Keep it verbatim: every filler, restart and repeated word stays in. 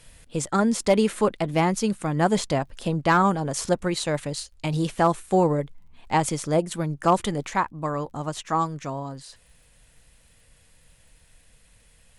His unsteady foot advancing for another step came down on a slippery surface, and he fell forward as his legs were engulfed in the trap burrow of a strong jaws.